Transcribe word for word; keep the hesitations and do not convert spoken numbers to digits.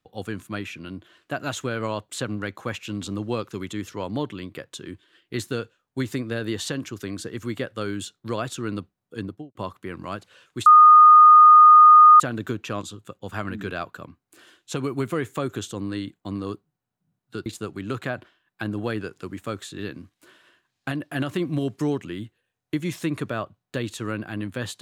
of information. And that, that's where our seven red questions and the work that we do through our modelling get to, is that we think they're the essential things that if we get those right or in the in the ballpark of being right, we stand a good chance of, of having a good outcome. So we're, we're very focused on the on the, the data that we look at and the way that, that we focus it in. And and I think more broadly, if you think about data and, and investing,